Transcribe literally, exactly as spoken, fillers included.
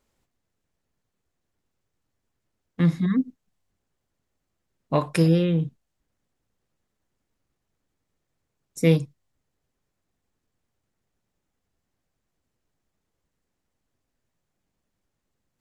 Ujú. Ok, sí.